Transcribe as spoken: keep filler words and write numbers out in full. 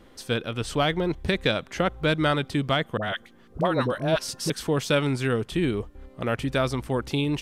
Fit of the Swagman pickup truck bed mounted two bike rack, part number S six four seven zero two on our two thousand fourteen